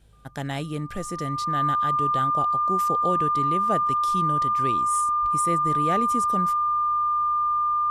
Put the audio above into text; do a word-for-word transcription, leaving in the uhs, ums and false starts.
A Ghanaian President Nana Addo Dankwa Akufo-Addo delivered the keynote address. He says the reality is conf